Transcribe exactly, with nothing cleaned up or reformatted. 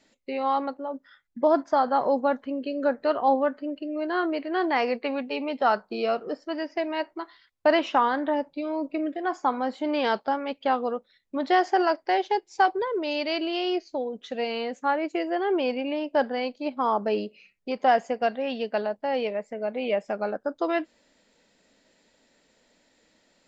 करती हूँ, और मतलब बहुत ज्यादा ओवर थिंकिंग करती हूँ, और ओवर थिंकिंग में ना मेरी ना नेगेटिविटी में जाती है, और उस वजह से मैं इतना परेशान रहती हूँ कि मुझे ना समझ ही नहीं आता मैं क्या करूँ। मुझे ऐसा लगता है शायद सब ना मेरे लिए ही सोच रहे हैं, सारी चीजें ना मेरे लिए ही कर रहे हैं कि हाँ भाई ये तो ऐसे कर रही है, ये गलत है, ये वैसे कर रही है, ये ऐसा गलत है। तो मैं